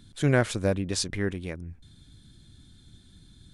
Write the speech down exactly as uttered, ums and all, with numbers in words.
Soon after that, he disappeared again.